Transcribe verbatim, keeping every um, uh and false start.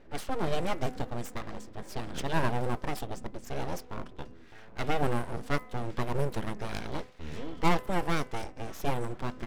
Nessuno gli ha detto come stava la situazione, cioè loro avevano preso questa pizzeria da sport, avevano fatto un pagamento ratale, da alcune rate eh, si erano un po'